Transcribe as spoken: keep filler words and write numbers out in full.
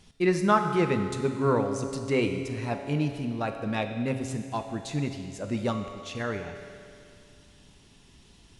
It is not given to the girls of today to have anything like the magnificent opportunities of the young Pulcheria.